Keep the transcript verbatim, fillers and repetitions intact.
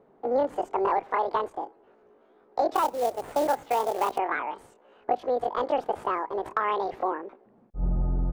immune system that would fight against it. H I V is a single-stranded retrovirus, which means it enters the cell in its R N A form.